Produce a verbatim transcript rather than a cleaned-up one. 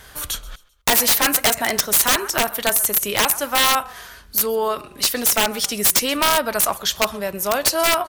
Also ich fand es erstmal interessant, dafür, dass es jetzt die erste war. So, ich finde, es war ein wichtiges Thema, über das auch gesprochen werden sollte.